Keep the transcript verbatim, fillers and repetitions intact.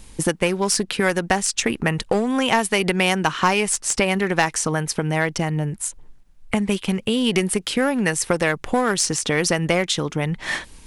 is that they will secure the best treatment only as they demand the highest standard of excellence from their attendants. And they can aid in securing this for their poorer sisters and their children